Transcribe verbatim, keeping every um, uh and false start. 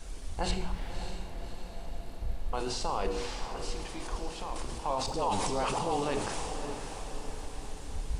As you by the side, I seem to be caught up and passed on throughout the whole length.